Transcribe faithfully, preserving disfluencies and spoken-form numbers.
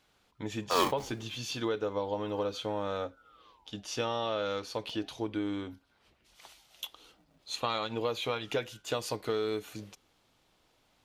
Mais c'est, je pense que c'est difficile ouais, d'avoir vraiment une relation euh, qui tient euh, sans qu'il y ait trop de... Enfin, une relation amicale qui tient sans que